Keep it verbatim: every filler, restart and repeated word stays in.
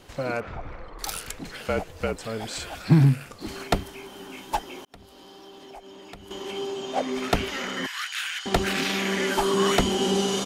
Bad. Bad, bad times.